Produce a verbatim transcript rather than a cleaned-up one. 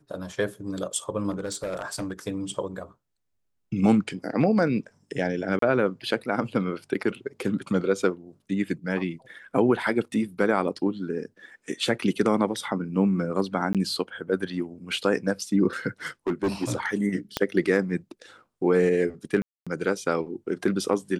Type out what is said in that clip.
انا شايف ان لا، اصحاب المدرسه احسن بكتير من اصحاب الجامعه. ممكن عموما. يعني انا بقى بشكل عام لما بفتكر كلمه مدرسه وبتيجي في دماغي، اول حاجه بتيجي في بالي على طول آه، شكلي كده وانا بصحى من النوم غصب عني الصبح بدري ومش طايق نفسي و- والبيت بيصحيني بشكل جامد، وبتلبس مدرسه وبتلبس قصدي